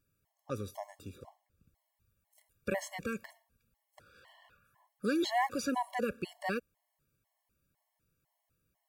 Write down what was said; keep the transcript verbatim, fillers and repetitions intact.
A zostane ticho. Presne tak. Lenže ako sa mám teda pýtať,